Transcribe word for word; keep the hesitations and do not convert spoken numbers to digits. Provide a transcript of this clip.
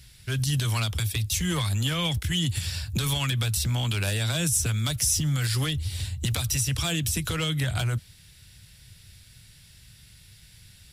Jeudi devant la préfecture à Niort, puis devant les bâtiments de l'A R S. Maxime Jouet y participera. Les psychologues à l'hôpital